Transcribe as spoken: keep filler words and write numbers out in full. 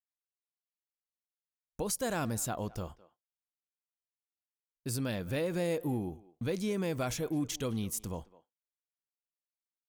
Postaráme sa o to. Sme vé vé ú. Vedieme vaše účtovníctvo.